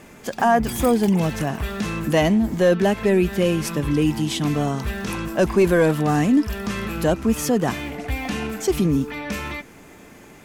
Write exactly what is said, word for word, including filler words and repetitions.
Add frozen water. Then the blackberry taste of Lady Chambord. A quiver of wine. Top with soda. C'est fini.